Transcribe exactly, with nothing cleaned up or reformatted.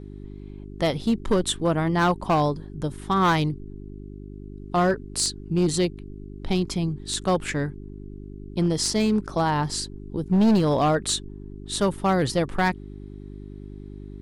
that he puts what are now called the fine arts, music, painting, sculpture, in the same class with menial arts so far as their practice